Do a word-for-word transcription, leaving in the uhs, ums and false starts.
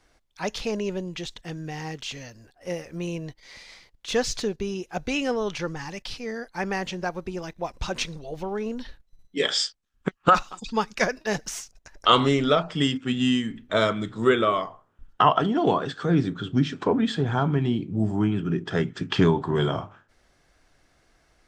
I can't even just imagine. I mean, just to be uh, being a little dramatic here, I imagine that would be like what, punching Wolverine? Yes. Oh my goodness. I mean, luckily for you, um, the gorilla. Uh, you know what? It's crazy because we should probably say how many Wolverines would it take to kill a gorilla?